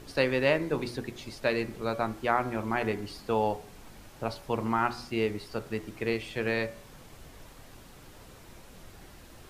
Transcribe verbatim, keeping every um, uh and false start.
stai vedendo, visto che ci stai dentro da tanti anni, ormai l'hai visto trasformarsi, hai visto atleti crescere.